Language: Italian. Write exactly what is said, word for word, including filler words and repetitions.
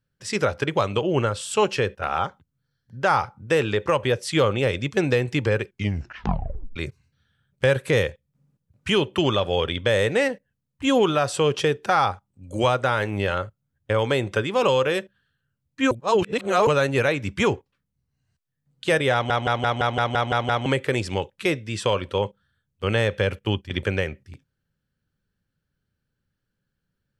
Si tratta di quando una società dà delle proprie azioni ai dipendenti per incentivarli. Perché più tu lavori bene, più la società guadagna e aumenta di valore, più guadagnerai di più. Chiariamo un meccanismo che di solito non è per tutti i dipendenti.